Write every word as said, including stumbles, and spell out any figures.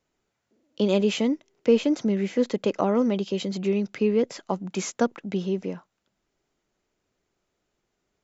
In addition, patients may refuse to take oral medications during periods of disturbed behaviour.